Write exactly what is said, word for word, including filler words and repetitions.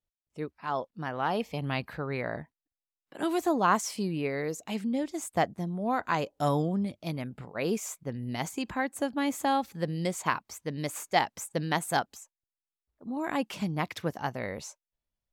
throughout my life and my career. But over the last few years, I've noticed that the more I own and embrace the messy parts of myself, the mishaps, the missteps, the mess-ups, the more I connect with others.